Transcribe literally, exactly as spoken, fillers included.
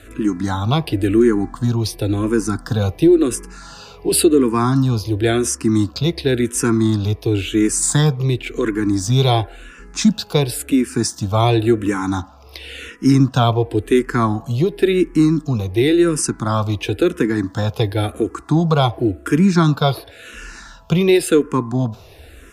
Ljubljana, ki deluje v okviru ustanove za kreativnost, v sodelovanju z ljubljanskimi klekljaricami letos že sedmič organizira Čipkarski festival Ljubljana. In ta bo potekal jutri in v nedeljo, se pravi četrtega in petega oktobra v Križankah. Prinesel pa bo